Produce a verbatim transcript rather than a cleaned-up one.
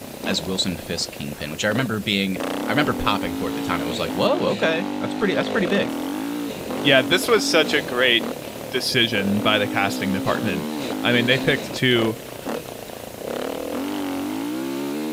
as Wilson Fisk Kingpin, which I remember being, I remember popping for at the time. It was like, whoa, okay, that's pretty, that's pretty big. Yeah, this was such a great decision by the casting department. I mean, they picked two